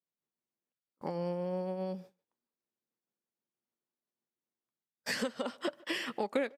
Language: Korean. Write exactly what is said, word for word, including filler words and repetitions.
어. 어 그래